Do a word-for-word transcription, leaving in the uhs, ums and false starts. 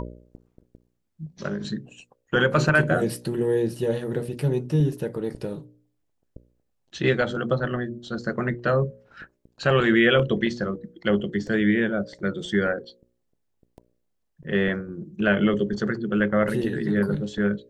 Vale, sí. Suele pasar Porque acá. pues tú lo ves ya geográficamente y está conectado. Sí, acá suele pasar lo mismo. O sea, está conectado. O sea, lo divide la autopista. La, autopi- la autopista divide las, las dos ciudades. Eh, la, la autopista principal de acá, Sí, Barranquilla, es divide tal las cual. dos ciudades.